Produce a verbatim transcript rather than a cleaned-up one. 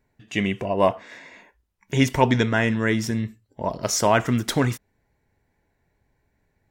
Jimmy Butler. He's probably the main reason, well, aside from the twenty